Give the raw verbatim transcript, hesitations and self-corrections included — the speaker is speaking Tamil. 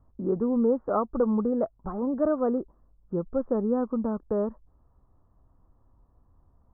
எதுவுமே சாப்பிட முடியல, பயங்கர வலி. எப்ப சரியாகும் டாக்டர்?